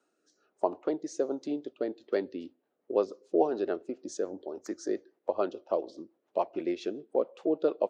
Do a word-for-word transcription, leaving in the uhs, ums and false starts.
from twenty seventeen to twenty twenty was four hundred fifty-seven point six eight per one hundred thousand population, for a total of